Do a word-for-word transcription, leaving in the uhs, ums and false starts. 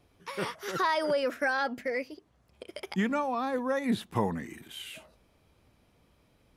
Highway robbery. You know, I raise ponies.